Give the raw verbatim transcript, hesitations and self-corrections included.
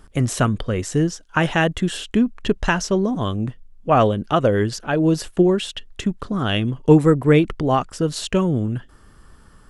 In some places, I had to stoop to pass along, while in others I was forced to climb over great blocks of stone.